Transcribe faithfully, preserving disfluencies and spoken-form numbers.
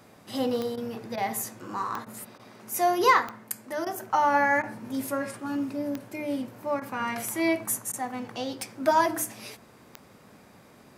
pinning this moth. So yeah, those are the first one, two, three, four, five, six, seven, eight bugs.